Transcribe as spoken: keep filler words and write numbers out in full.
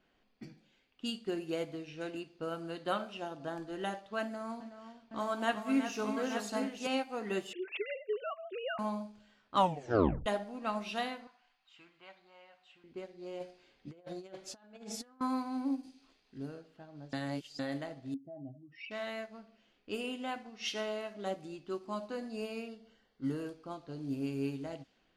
Qui cueillait de jolies pommes dans le jardin de la Toinon. On a vu le jour de Saint-Pierre le en la boulangère, sur le derrière, sur le derrière, derrière de sa maison. Le pharmacien l'a dit à la bouchère, et la bouchère l'a dit au cantonnier, le cantonnier l'a dit